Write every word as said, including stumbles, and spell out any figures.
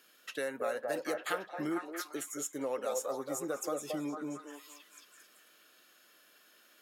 stellen, weil wenn ihr Punk mögt, ist es genau das. Also die sind da zwanzig Minuten